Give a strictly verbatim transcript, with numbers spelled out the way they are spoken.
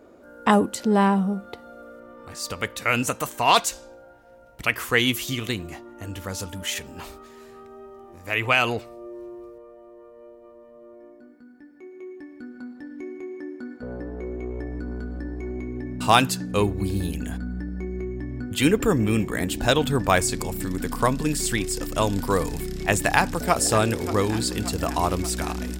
out loud. My stomach turns at the thought, but I crave healing and resolution. Very well. Haunt a Ween. Juniper Moonbranch pedaled her bicycle through the crumbling streets of Elm Grove as the apricot sun rose into the autumn sky.